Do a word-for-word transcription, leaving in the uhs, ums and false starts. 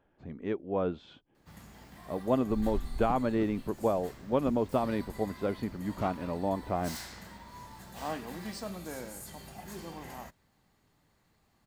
team. It was uh, one of the most dominating, well, one of the most dominating performances I've seen from UConn in a long time. 아, 여기도 있었는데 저 멀리 저걸 봐.